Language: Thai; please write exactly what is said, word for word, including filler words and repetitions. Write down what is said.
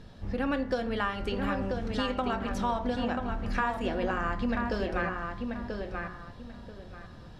คือถ้ามันเกินเวลาจริงๆทางที่ต้องรับผิดชอบเรื่องแบบค่าเสียเวลาที่มันเกินมาที่มันเกินมา